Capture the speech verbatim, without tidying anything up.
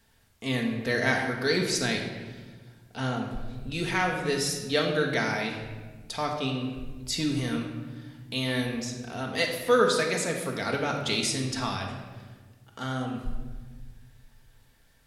and they're at her gravesite, um, you have this younger guy talking to him, and um, at first, I guess I forgot about Jason Todd. Um,